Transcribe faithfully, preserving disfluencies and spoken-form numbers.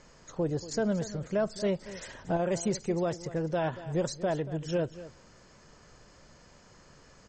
происходит с ценами, с инфляцией. Российские власти, когда верстали бюджет